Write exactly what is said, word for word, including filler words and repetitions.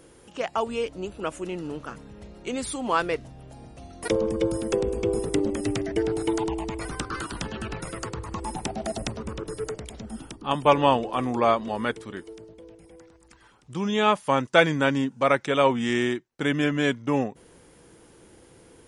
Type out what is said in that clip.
Ike awie ni kunafoni nunka. Ini Su Mohammed. An balimaw anula Mohamed Touré. Dunia fantani nani barakɛlaw ye premier mai don